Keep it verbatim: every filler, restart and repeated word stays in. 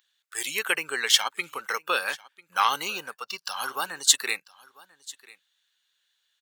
பெரிய கடைகள்ல ஷாப்பிங் பண்றப்ப நானே என்னை பத்தி தாழ்வா நினைச்சுக்கிறேன் தாழ்வா நினைச்சுக்கிறேன்